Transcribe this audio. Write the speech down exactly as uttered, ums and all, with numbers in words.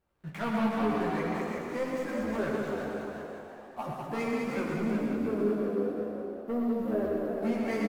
come up with an extensive list of things that we, we may